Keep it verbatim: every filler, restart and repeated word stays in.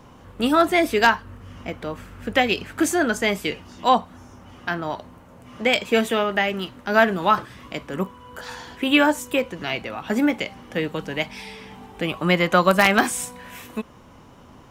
日本選手が、えっと、ふたり、複数の選手を、あの、で、表彰台に上がるのは、えっと、フィギュアスケート内では初めてということで、本当におめでとうございます。